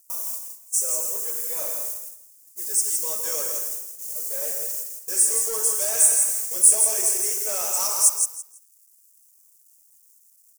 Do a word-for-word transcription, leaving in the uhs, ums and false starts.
So we're good to go. We just keep on doing it. Okay? This move works best when somebody's eating the opposite.